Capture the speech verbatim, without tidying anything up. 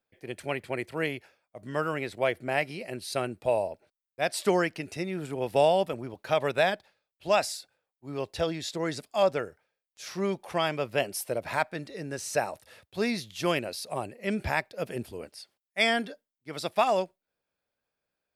in twenty twenty-three of murdering his wife Maggie and son Paul. That story continues to evolve, and we will cover that. Plus, we will tell you stories of other true crime events that have happened in the South. Please join us on Impact of Influence and give us a follow.